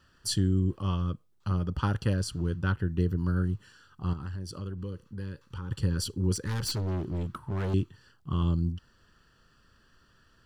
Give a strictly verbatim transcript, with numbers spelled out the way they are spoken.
to uh, uh, the podcast with Doctor David Murray. Uh, his other book, that podcast was absolutely great. Um,